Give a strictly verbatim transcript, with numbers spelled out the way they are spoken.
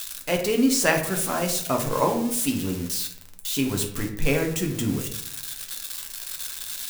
At any sacrifice of her own feelings, she was prepared to do it.